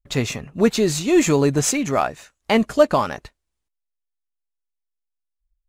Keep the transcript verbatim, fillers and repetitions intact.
partition, which is usually the C drive, and click on it.